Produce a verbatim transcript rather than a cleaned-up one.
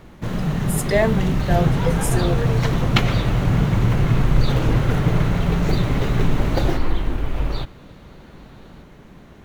Stanley felt exhilarated.